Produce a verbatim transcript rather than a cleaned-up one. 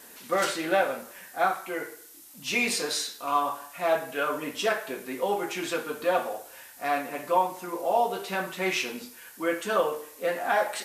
Verse eleven, after Jesus uh, had uh, rejected the overtures of the devil and had gone through all the temptations, we're told in Acts